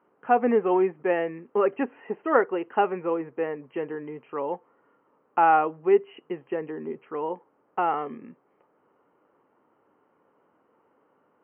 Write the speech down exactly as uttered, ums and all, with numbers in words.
Coven has always been, like, just historically, Coven's always been gender neutral. Uh, Witch is gender neutral. Um,